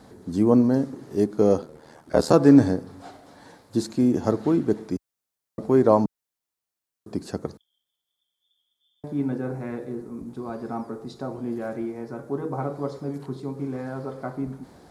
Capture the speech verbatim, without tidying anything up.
जीवन में एक ऐसा दिन है जिसकी हर कोई व्यक्ति, हर कोई राम प्रतीक्षा करता की नज़र है जो आज राम प्रतिष्ठा होने जा रही है सर। पूरे भारतवर्ष में भी खुशियों की लहर है सर। काफ़ी